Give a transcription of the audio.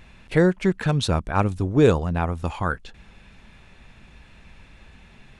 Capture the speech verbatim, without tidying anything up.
Character comes up out of the will and out of the heart.